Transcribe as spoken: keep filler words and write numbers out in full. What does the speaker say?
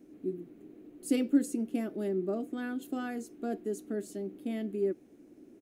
You, same person can't win both Loungeflies, but this person can be a